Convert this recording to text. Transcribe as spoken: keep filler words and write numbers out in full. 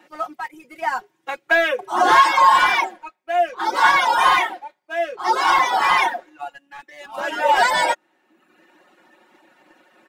puluh empat Hijriah. Takbir. Allahu Akbar. Takbir. Allahu Akbar. Takbir. Allahu Akbar.